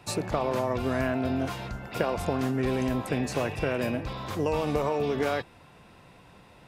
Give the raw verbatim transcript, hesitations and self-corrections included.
It's the Colorado Grand and the California Mealy and things like that in it. Lo and behold, the guy